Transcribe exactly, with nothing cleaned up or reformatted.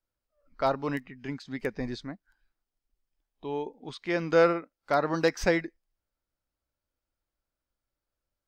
carbonated drinks भी कहते हैं जिसमें, तो उसके अंदर कार्बन डाइऑक्साइड